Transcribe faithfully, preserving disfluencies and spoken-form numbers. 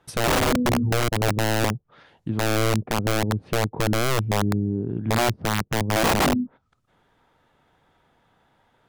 Ça, ils vont, ils vont, ils ont une carrière aussi en collège et lui, ça n'a pas vraiment.